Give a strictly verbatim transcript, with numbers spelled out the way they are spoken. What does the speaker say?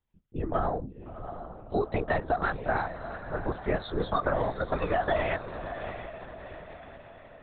Irmão, vou tentar desamassar. Você é a sua própria, tá ligado? É essa.